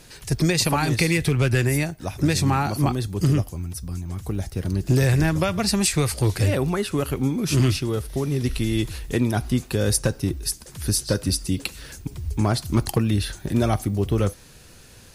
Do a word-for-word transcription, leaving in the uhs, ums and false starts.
تتماشى مع امكانياته البدنيه، تتماشى مع ما فماش بطولة من اسبانيا مع كل احتراماتي. لا هنا برشا مش يوافقوك. ايه هما مش مش مش يوافقوني. هذيك يعني نعطيك ستاتي في ستاتستيك ما ما تقوليش ان نلعب في بطوله